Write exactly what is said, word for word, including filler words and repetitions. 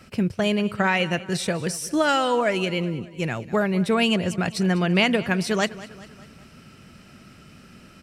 complain and cry that the show was slow or you didn't, you know, weren't enjoying it as much. And then when Mando comes, you're like,